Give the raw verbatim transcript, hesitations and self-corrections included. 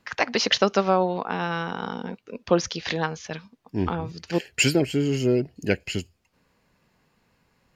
tak by się kształtował e, polski freelancer. Mhm. W dwu... Przyznam szczerze, że jak przy...